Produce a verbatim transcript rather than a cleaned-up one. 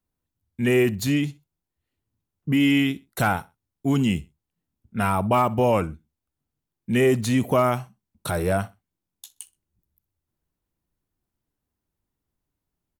na-eji kpii ka unyi na-agba bọọlụ na-ejikwa ka ya.